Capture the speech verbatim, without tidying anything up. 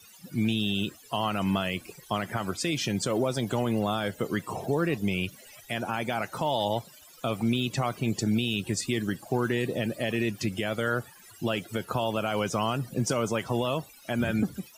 me on a mic on a conversation. So it wasn't going live, but recorded me. And I got a call of me talking to me because he had recorded and edited together like the call that I was on. And so I was like, hello. And then